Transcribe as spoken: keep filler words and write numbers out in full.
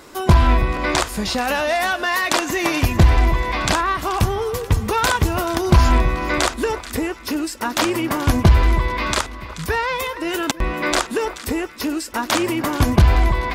Fresh out of Air magazine, my home bottles. Look, Pip Juice, I give you one. Bad, then I look, Pip Juice, I give you one.